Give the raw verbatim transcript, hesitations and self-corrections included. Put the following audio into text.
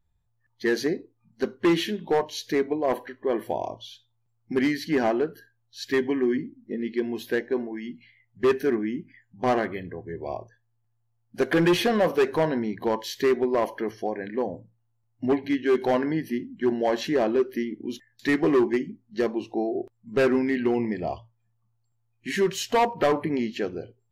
जैसे the patient got stubble after twelve hours, मरीज की हालत स्टेबल हुई यानी कि मुस्तहकम हुई, बेहतर हुई बारह घंटों के बाद। The condition of the economy got stubble after foreign loan, मुल्क की जो इकोनॉमी थी, जो मुआशी हालत थी, उस स्टेबल हो गई जब उसको बैरूनी लोन मिला। You should stop doubting each other,